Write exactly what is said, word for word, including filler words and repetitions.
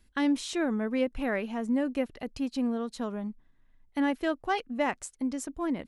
I am sure Maria Perry has no gift at teaching little children, and I feel quite vexed and disappointed.